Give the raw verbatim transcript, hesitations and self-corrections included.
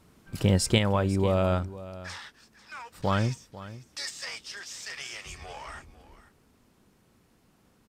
You can't scan while you uh no, flying. Flying. This ain't your city anymore.